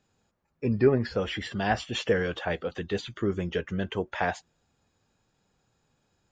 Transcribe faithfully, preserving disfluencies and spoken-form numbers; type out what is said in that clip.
In doing so she smashed the stereotype of the disapproving, judgmental pastor.